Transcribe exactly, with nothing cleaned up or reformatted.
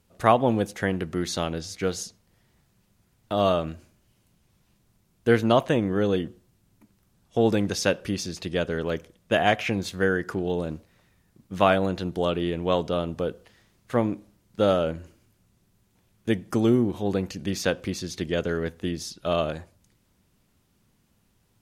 problem with Train to Busan is just um, there's nothing really holding the set pieces together. Like, the action's very cool and violent and bloody and well done, but from the the glue holding to these set pieces together with these uh,